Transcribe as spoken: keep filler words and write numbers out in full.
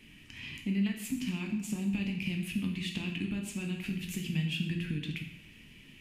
In den letzten Tagen seien bei den Kämpfen um die Stadt über zweihundertfünfzig Menschen getötet